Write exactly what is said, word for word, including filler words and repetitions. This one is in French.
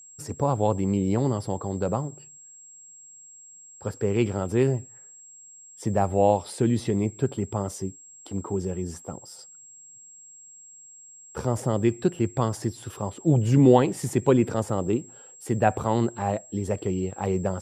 c'est pas avoir des millions dans son compte de banque. Prospérer, grandir, c'est d'avoir solutionné toutes les pensées qui me causaient résistance. Transcender toutes les pensées de souffrance, ou du moins, si ce n'est pas les transcender, c'est d'apprendre à les accueillir, à les danser.